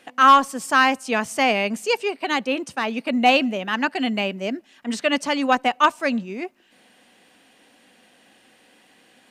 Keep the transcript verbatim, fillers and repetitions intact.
our society are saying, see if you can identify, you can name them. I'm not going to name them. I'm just going to tell you what they're offering you.